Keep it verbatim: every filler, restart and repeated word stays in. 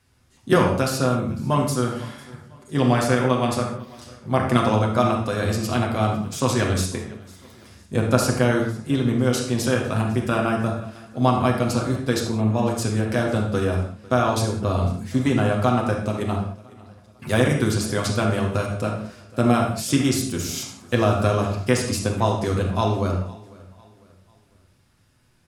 Joo, tässä Mountz ilmaisee olevansa markkinatalouden kannattaja, ei siis ainakaan sosialisti. Ja tässä käy ilmi myöskin se, että hän pitää näitä oman aikansa yhteiskunnan vallitsevia käytäntöjä pääosiltaan hyvinä ja kannatettavina. Ja erityisesti on sitä mieltä, että tämä sivistys elää täällä keskisten valtioiden alueella.